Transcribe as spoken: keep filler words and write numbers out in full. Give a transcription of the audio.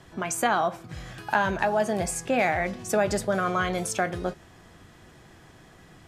myself, um, I wasn't as scared, so I just went online and started looking.